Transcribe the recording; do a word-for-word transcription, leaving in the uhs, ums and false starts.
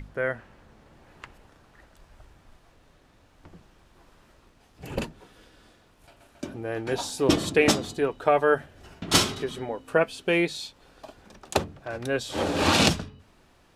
there. And then this little stainless steel cover gives you more prep space. And this